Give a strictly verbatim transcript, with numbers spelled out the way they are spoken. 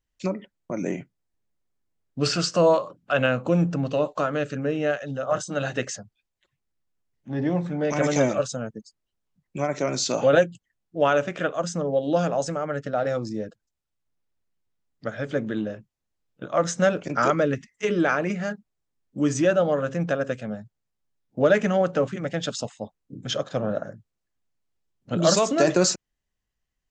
ارسنال ولا ايه؟ بص يا اسطى، انا كنت متوقع مية في المية ان ارسنال هتكسب، مليون في المية وانا كمان ان كمان ارسنال هتكسب. وانا كمان الصراحه. ولكن وعلى فكره الارسنال والله العظيم عملت اللي عليها وزياده، بحلف لك بالله. الارسنال انت عملت اللي عليها وزياده مرتين ثلاثه كمان، ولكن هو التوفيق ما كانش في صفها، مش اكتر ولا اقل. بالظبط، يعني الارسنال انت بس